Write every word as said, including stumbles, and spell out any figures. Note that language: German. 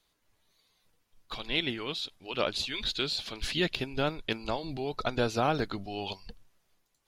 Cornelius wurde als jüngstes von vier Kindern in Naumburg an der Saale geboren.